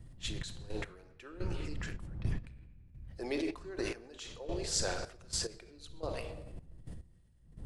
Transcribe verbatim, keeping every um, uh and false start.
She explained her enduring hatred for Dick, and made it clear to him that she only sat for the sake of his money.